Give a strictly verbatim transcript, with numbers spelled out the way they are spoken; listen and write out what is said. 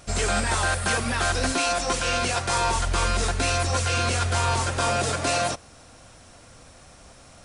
Your mouth, your mouth, the needle in your arm, the needle in your arm, the needle.